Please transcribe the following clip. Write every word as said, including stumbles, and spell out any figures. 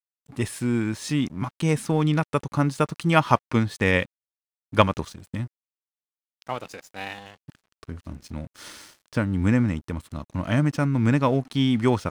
ですし、負けそうになったと感じたときにははっぷんして頑張ってほしいですね。頑張ってほしいですね。という感じの。ちなみに胸胸言ってますが、このあやめちゃんの胸が大きい描写っ